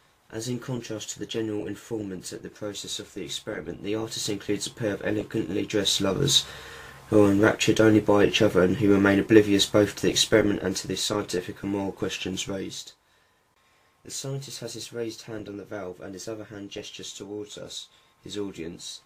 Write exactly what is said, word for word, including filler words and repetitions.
As in contrast to the general informants at the process of the experiment, the artist includes a pair of elegantly dressed lovers who are enraptured only by each other and who remain oblivious both to the experiment and to the scientific and moral questions raised. The scientist has his raised hand on the valve and his other hand gestures towards us, his audience.